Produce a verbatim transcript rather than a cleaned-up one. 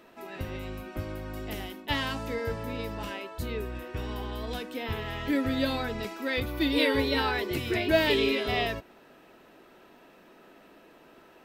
And after we might do it all again. Here we are in the great field. Here we are in the great ready field.